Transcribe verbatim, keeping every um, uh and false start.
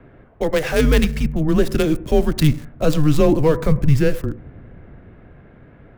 or by how many people were lifted out of poverty as a result of our company's effort.